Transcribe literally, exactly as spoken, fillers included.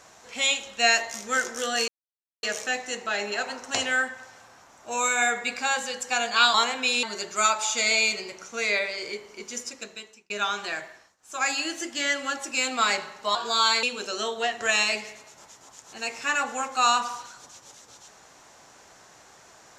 paint that weren't really affected by the oven cleaner, or because it's got an outline on me with a drop shade and the clear, it, it just took a bit to get on there. So I use again, once again, my bot line with a little wet rag, and I kind of work off